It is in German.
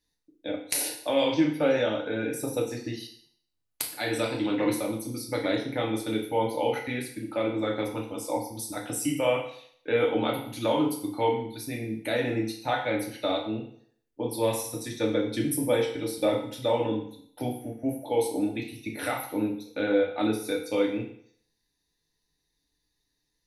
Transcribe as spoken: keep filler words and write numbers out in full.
Ja, aber auf jeden Fall, ja, äh, ist das tatsächlich eine Sache, die man, glaube ich, damit so ein bisschen vergleichen kann, dass wenn du jetzt morgens aufstehst, wie du gerade gesagt hast, manchmal ist es auch so ein bisschen aggressiver, äh, um einfach gute Laune zu bekommen, ein bisschen geil in den Tag reinzustarten. Und so hast du es natürlich dann beim Gym zum Beispiel, dass du da gute Laune und Puff, Puff, Puff brauchst, um richtig die Kraft und äh, alles zu erzeugen.